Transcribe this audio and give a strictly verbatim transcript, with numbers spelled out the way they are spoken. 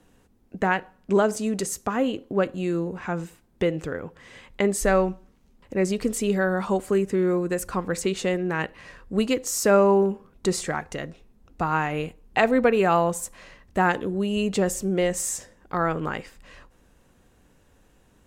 that loves you despite what you have been through. And so, and as you can see her, hopefully through this conversation, that we get so distracted by everybody else that we just miss our own life.